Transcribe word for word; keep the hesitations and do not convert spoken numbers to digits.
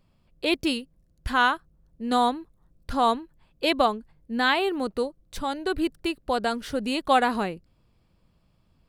এটি থা, নম, থম এবং না এর মতো ছন্দোভিত্তিক পদাংশ দিয়ে করা হয়।